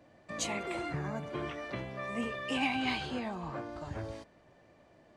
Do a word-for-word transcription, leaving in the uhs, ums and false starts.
Check out the area here. Oh God.